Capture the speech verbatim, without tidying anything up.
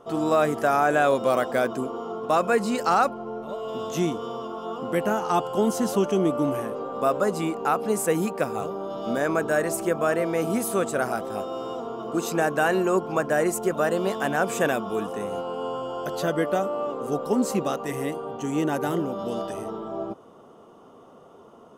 रहमतुल्लाहि ताला व बरकातहू। बाबा जी आप? जी बेटा, आप कौन से सोचों में गुम हैं? बाबा जी आपने सही कहा, मैं मदारिस के बारे में ही सोच रहा था। कुछ नादान लोग मदारिस के बारे में अनाप शनाप बोलते हैं। अच्छा बेटा, वो कौन सी बातें हैं जो ये नादान लोग बोलते हैं?